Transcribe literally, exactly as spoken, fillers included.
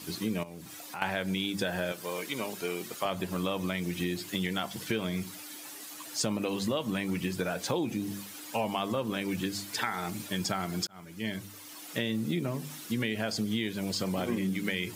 You know, I have needs. I have, uh, you know, the, the five different love languages, and you're not fulfilling some of those love languages that I told you are my love languages time and time and time again. And, you know, you may have some years in with somebody mm-hmm. and you may